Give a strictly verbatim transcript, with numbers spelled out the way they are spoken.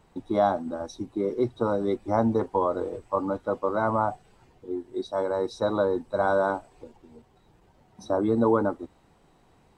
que anda. Así que esto de que ande por, eh, por nuestro programa eh, es agradecerle de entrada, eh, sabiendo, bueno, que